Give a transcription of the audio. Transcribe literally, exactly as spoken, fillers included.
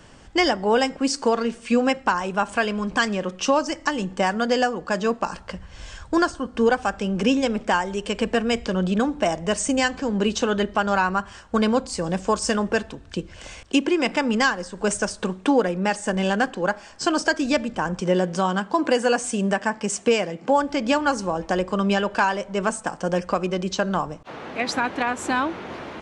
nella gola in cui scorre il fiume Paiva fra le montagne rocciose all'interno dell'Aruca Geopark. Una struttura fatta in griglie metalliche che permettono di non perdersi neanche un briciolo del panorama, un'emozione forse non per tutti. I primi a camminare su questa struttura immersa nella natura sono stati gli abitanti della zona, compresa la sindaca, che spera il ponte dia una svolta all'economia locale devastata dal Covid diciannove. Questa attrazione